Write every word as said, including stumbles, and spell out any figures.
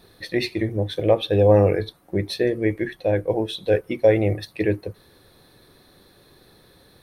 Riskirühmaks on lapsed ja vanurid, kuid see võib ühtaegu ohustada iga inimest, kirjutab